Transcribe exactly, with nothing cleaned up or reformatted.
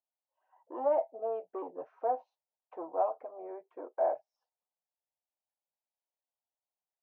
Let me be the first to welcome you to Earth.